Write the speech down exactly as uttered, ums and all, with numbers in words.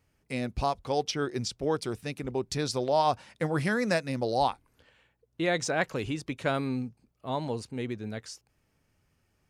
and pop culture and sports are thinking about Tiz the Law, and we're hearing that name a lot. Yeah, exactly. He's become almost maybe the next